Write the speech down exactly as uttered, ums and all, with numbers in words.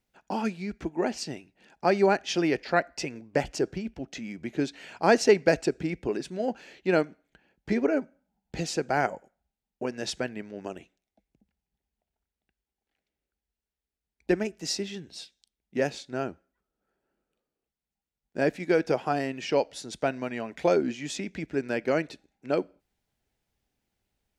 Are you progressing? Are you actually attracting better people to you? Because I say better people, it's more, you know, people don't piss about when they're spending more money. They make decisions. Yes, no. Now, if you go to high-end shops and spend money on clothes, you see people in there going to, nope.